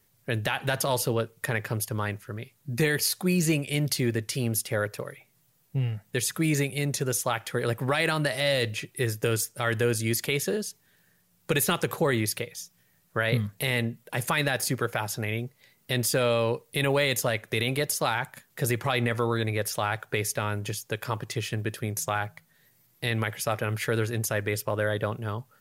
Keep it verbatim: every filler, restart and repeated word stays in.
And that that's also what kind of comes to mind for me. They're squeezing into the team's territory. Hmm. They're squeezing into the Slack territory. Like right on the edge is those are those use cases, but it's not the core use case, right? Hmm. And I find that super fascinating. And so in a way, it's like they didn't get Slack because they probably never were going to get Slack based on just the competition between Slack and Microsoft. And I'm sure there's inside baseball there. I don't know.